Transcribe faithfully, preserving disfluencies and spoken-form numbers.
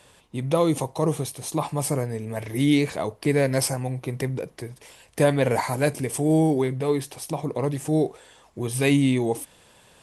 يبدأوا يفكروا في استصلاح مثلا المريخ أو كده. ناسا ممكن تبدأ ت- تعمل رحلات لفوق ويبدأوا يستصلحوا الأراضي فوق، وإزاي